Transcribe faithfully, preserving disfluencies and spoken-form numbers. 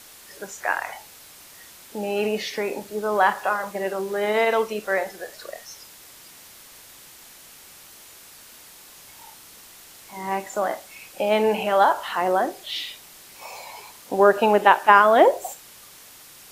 to the sky. Maybe straighten through the left arm, get it a little deeper into this twist. Excellent. Inhale up, high lunge. Working with that balance.